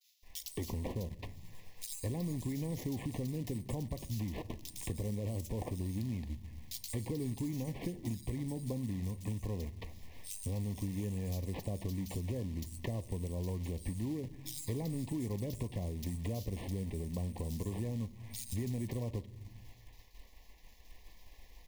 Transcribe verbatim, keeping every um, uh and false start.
E concordo. È l'anno in cui nasce ufficialmente il compact disc, che prenderà il posto dei vinili. È quello in cui nasce il primo bambino in provetta. È l'anno in cui viene arrestato Licio Gelli, capo della loggia P due, e l'anno in cui Roberto Calvi, già presidente del Banco Ambrosiano, viene ritrovato